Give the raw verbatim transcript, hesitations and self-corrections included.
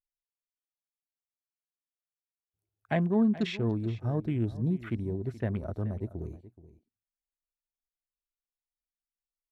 I'm going to show you how to use Neat Video the semi-automatic way.